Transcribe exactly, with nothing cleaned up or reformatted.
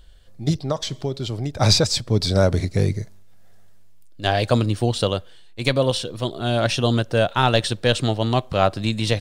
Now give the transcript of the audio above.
niet N A C-supporters of niet A Z-supporters naar hebben gekeken? Nee, ik kan me het niet voorstellen. Ik heb wel eens, van, uh, als je dan met uh, Alex, de persman van N A C, praat, die, die zegt